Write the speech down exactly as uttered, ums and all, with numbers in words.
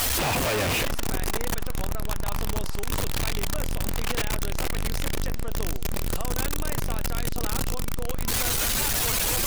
ต่อไปอย่างแต่นี้เป็นเจ้าของรางวัลดาวซันโวสูงสุดไทยลีกเมื่อสองปีที่แล้วโดยซัดไปถึงสิบเจ็ดประตูเขานั้นไม่สะใจฉลามชนโกอินเตอร์กระชากบอล